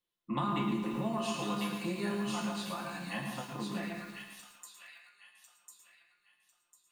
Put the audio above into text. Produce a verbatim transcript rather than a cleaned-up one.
Moandei wie de koanschool in kear, mar dat soarge net foar problemen.